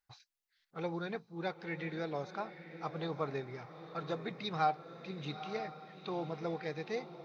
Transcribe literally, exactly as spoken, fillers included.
मतलब उन्होंने पूरा क्रेडिट जो है लॉस का अपने ऊपर ले लिया। और जब भी टीम हार टीम जीतती है तो मतलब वो कहते थे